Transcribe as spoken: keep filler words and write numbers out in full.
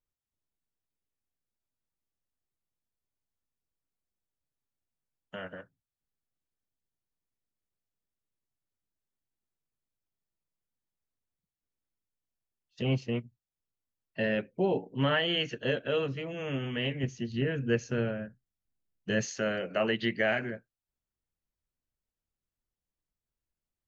Aham. Sim, sim. É, pô, mas eu, eu vi um meme esses dias dessa, dessa, da Lady Gaga.